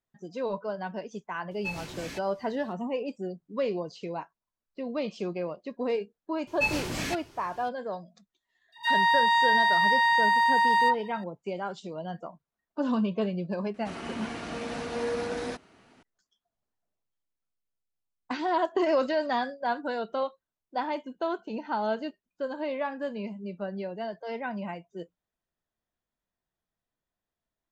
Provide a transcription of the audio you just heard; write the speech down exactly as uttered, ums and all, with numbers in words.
子，就我跟我男朋友一起搭那个羽毛球的时候，他就好像会一直喂我球啊，就喂球给我，就不会不会特地不会打到那种很正式的那种，他就真是特地就会让我接到球的那种。不懂你跟你女朋友会这样子吗？啊，对，我觉得男男朋友都男孩子都挺好的，就真的会让这女女朋友这样的，都会让女孩子